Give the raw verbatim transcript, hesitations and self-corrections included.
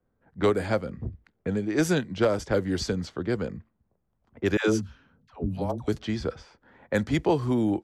go to heaven. And it isn't just have your sins forgiven. It is to walk with Jesus. And people who